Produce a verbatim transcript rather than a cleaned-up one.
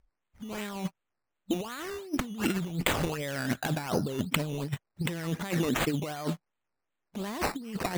Now, why do we even care about weight gain during pregnancy? Well, last week I